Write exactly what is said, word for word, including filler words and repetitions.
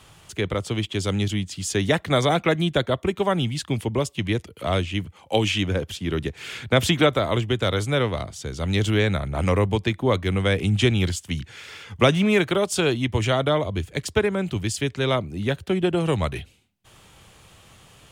pracoviště zaměřující se jak na základní, tak aplikovaný výzkum v oblasti věd a živ, o živé přírodě. Například Alžběta Reznerová se zaměřuje na nanorobotiku a genové inženýrství. Vladimír Kroc ji požádal, aby v experimentu vysvětlila, jak to jde dohromady.